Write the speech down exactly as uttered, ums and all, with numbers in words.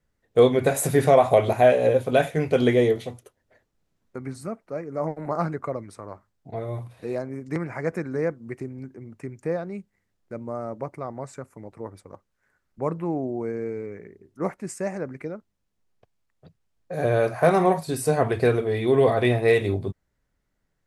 يوم بتحصل فيه فرح ولا حاجة في الآخر أنت اللي جاي مش أكتر. بالظبط. اي لا، هم اهل كرم بصراحه. اه. يعني دي من الحاجات اللي هي بتم- بتمتعني لما بطلع مصيف في مطروح بصراحه. برضو آه، رحت الساحل قبل كده. آه، الحقيقة أنا ما رحتش الساحل قبل كده، اللي بيقولوا عليها غالي